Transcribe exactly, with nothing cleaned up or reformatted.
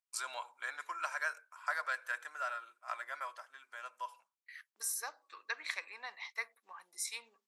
منظمة، لأن كل حاجة حاجة بقت تعتمد على على جمع وتحليل بيانات ضخمة. بالظبط، وده بيخلينا نحتاج مهندسين